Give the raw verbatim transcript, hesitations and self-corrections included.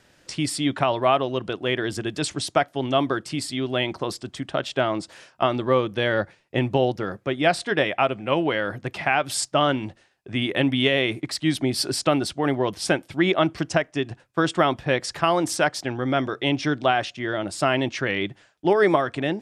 T C U Colorado a little bit later. Is it a disrespectful number? T C U laying close to two touchdowns on the road there in Boulder. But yesterday, out of nowhere, the Cavs stunned the N B A, excuse me, stunned the sporting world, sent three unprotected first-round picks. Colin Sexton, remember, injured last year on a sign and trade. Lauri Markkanen,